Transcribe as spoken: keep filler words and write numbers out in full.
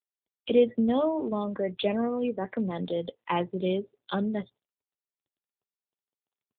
It is no longer generally recommended as it is unnecessary.